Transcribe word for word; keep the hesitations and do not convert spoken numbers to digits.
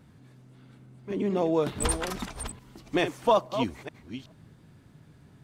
Man, you know what? Man, fuck you.